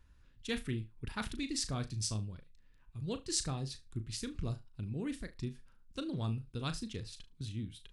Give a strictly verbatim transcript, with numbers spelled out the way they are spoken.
Geoffrey would have to be disguised in some way, and what disguise could be simpler and more effective than the one that I suggest was used?